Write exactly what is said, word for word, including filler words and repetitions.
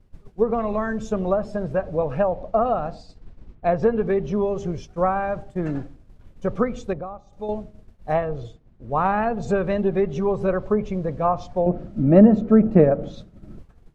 we're going to learn some lessons that will help us as individuals who strive to, to preach the gospel, as wives of individuals that are preaching the gospel. Ministry tips